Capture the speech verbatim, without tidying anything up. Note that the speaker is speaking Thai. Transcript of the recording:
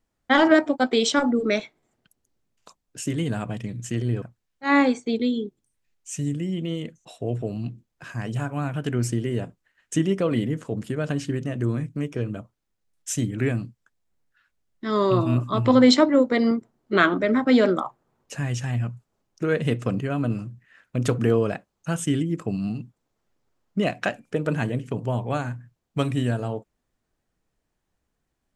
แล้วแล้วปกติชอบดูไหมซีรีส์เหรอครับหมายถึงซีรีส์เหรอได้ซีรีส์ซีรีส์นี่โหผมหายากมากถ้าจะดูซีรีส์อะซีรีส์เกาหลีนี่ผมคิดว่าทั้งชีวิตเนี่ยดูไม่ไม่เกินแบบสี่เรื่องอ๋ออือฮึอ๋ออือฮึปกติชอบดูเป็นหนังเป็นภาพยนตร์เหรอใช่ใช่ครับด้วยเหตุผลที่ว่ามันมันจบเร็วแหละถ้าซีรีส์ผมเนี่ยก็เป็นปัญหาอย่างที่ผมบอกว่าบางทีอะเรา